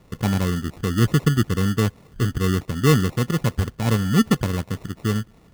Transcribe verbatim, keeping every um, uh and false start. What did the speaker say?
Cámara de Industria y ese es el diferente entre ellos también. Los otros aportaron mucho para la construcción